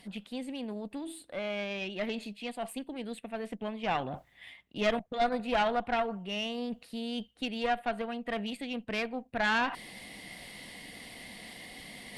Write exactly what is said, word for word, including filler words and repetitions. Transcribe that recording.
de quinze minutos é, e a gente tinha só cinco minutos para fazer esse plano de aula. E era um plano de aula para alguém que queria fazer uma entrevista de emprego para